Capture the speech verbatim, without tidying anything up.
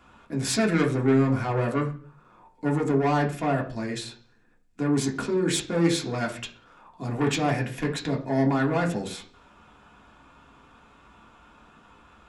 In the center of the room, however, over the wide fireplace, there was a clear space left on which I had fixed up all my rifles.